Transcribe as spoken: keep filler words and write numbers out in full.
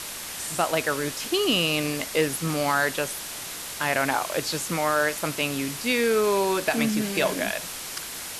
But like a routine is more just, I don't know, it's just more something you do that makes mm-hmm. you feel good.